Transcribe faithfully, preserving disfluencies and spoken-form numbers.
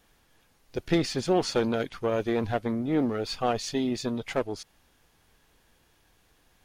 The piece is also noteworthy in having numerous high Cs in the treble.